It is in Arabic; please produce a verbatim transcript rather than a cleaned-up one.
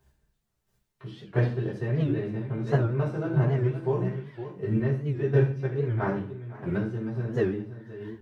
مش كشف الاسامي، لان احنا مثلا مثلا هنعمل فورم الناس دي تقدر تسجل من عليه. هننزل مثلا زي